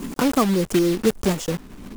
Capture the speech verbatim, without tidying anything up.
and come with you with pleasure.